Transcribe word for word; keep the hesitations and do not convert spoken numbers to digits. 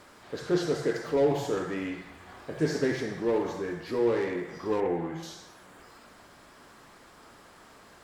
As Christmas gets closer, the anticipation grows, the joy grows.